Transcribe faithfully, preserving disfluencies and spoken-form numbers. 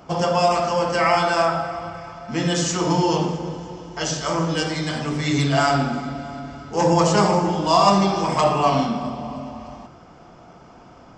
تبارك وتعالى من الشهور الشهر الذي نحن فيه الآن، وهو شهر الله المحرم.